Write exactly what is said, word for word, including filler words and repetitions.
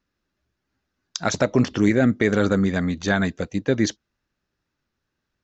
Està construïda amb pedres de mida mitjana i petita disposades en filades.